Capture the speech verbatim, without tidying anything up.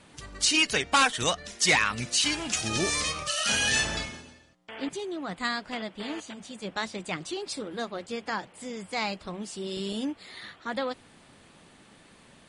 七嘴八舌讲清楚。迎接你我他，快乐平安行，七嘴八舌讲清楚，乐活街道自在同行。好的，我